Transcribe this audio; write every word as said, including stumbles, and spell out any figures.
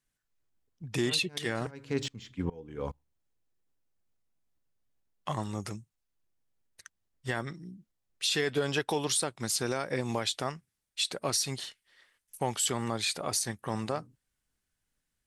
Sanki Değişik hani ya. try catch'miş gibi oluyor. Anladım. Yani bir şeye dönecek olursak mesela en baştan işte async fonksiyonlar işte Hı asenkronda hı.